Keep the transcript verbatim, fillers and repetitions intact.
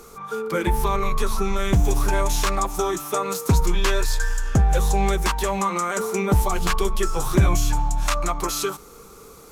περιβάλλον και έχουμε υποχρέωση να βοηθάμε στις δουλειές. Έχουμε δικαίωμα να έχουμε φαγητό και υποχρέωση να προσέχουμε.